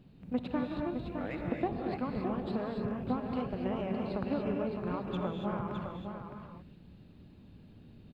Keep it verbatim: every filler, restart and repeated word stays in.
Mister Congressman, Mister Congressman, the best is going to lunch, sir, and I'm going to take a nap, so he'll be waiting in the office for a while.